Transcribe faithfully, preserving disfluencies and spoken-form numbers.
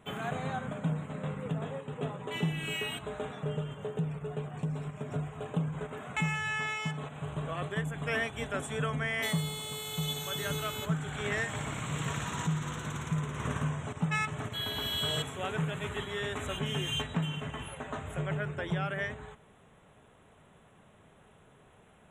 तो आप देख सकते हैं कि तस्वीरों में पद यात्रा पहुंच चुकी है और स्वागत करने के लिए सभी संगठन तैयार है।